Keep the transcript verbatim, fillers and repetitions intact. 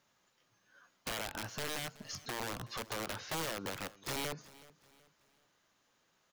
Para hacerlas estudió fotografía de reptiles,